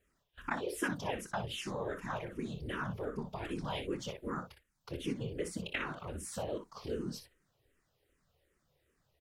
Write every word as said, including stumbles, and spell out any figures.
Are you sometimes unsure of how to read nonverbal body language at work? Could you be missing out on subtle clues?